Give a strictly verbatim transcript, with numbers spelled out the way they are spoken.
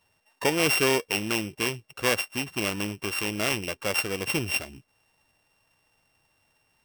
Con eso en mente, Krusty finalmente cena en la casa de los Simpson.